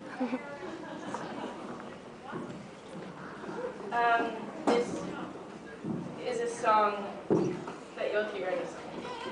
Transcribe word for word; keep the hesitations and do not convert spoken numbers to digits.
um, this is a song that you'll hear in a song.